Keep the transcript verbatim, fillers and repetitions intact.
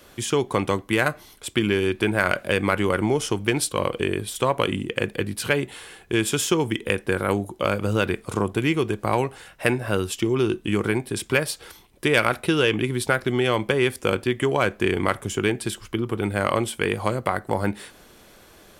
Vi så Kondogbia spille den her Mario Hermoso venstre øh, stopper i af, af de tre. Øh, så så vi, at Raul, hvad hedder det, Rodrigo de Paul, han havde stjålet Llorentes plads. Det er jeg ret ked af, men det kan vi snakke lidt mere om bagefter. Det gjorde, at øh, Marcos Llorente skulle spille på den her åndssvage højreback, hvor han